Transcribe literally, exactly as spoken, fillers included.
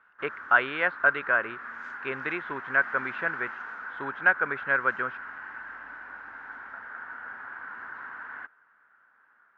ਇੱਕ ਆਈ A S ਅਧਿਕਾਰੀ ਕੇਂਦਰੀ ਸੂਚਨਾ ਕਮਿਸ਼ਨ ਵਿੱਚ ਸੂਚਨਾ ਕਮਿਸ਼ਨਰ ਵਜੋਂ